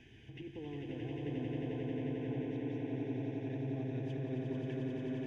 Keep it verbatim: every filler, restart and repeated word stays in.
People over there helping